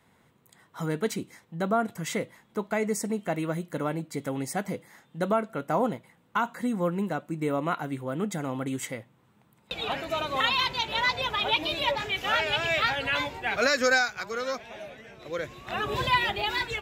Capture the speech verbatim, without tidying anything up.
હવે પછી દબાણ થશે તો કાયદેસરની કાર્યવાહી કરવાની ચેતવણી સાથે દબાણકર્તાઓને આખરી વોર્નિંગ આપી દેવામાં આવી હોવાનું જાણવા મળ્યું છે. અલે જોરા આગળ તો આગળ